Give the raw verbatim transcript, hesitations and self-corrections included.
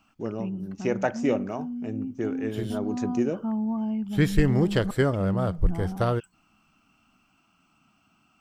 bueno, cierta acción, ¿no? En, en, en algún sentido. Sí, sí, mucha acción además, porque está